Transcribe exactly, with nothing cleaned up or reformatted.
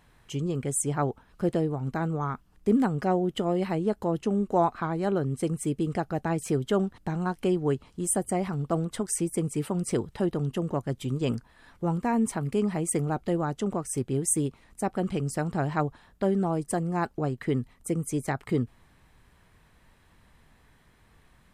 轉型嘅時候，佢對王丹話：點能夠再喺一個中國下一輪政治變革嘅大潮中把握機會，以實際行動促使政治風潮推動中國嘅轉型？王丹曾經喺成立對話中國時表示，習近平上台後對內鎮壓維權、政治集權。